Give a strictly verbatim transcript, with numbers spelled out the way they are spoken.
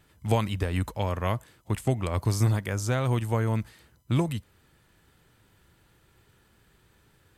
van idejük arra, hogy foglalkozzanak ezzel, hogy vajon logik